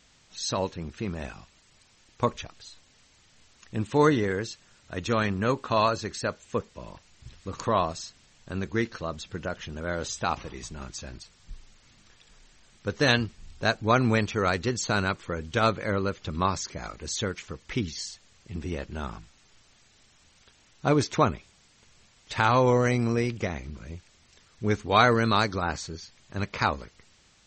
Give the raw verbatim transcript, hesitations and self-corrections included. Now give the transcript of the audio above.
salting female, pork chops. In four years, I joined no cause except football, lacrosse, and the Greek club's production of Aristophanes nonsense. But then, that one winter, I did sign up for a Dove airlift to Moscow to search for peace in Vietnam. I was twenty, toweringly gangly, with wire-rim eyeglasses and a cowlick,